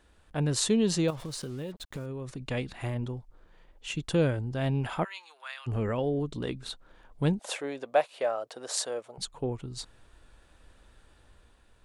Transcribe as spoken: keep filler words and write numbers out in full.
and as soon as the officer let go of the gate handle, she turned and, hurrying away on her old legs, went through the backyard to the servants' quarters.